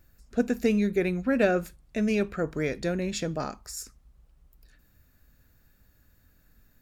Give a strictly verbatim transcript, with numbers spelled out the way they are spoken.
Put the thing you're getting rid of in the appropriate donation box.